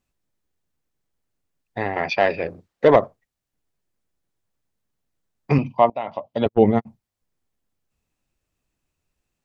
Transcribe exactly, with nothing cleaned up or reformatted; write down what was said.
อ่าใช่ใช่ก็แบบความต่างของอุณหภูมินะ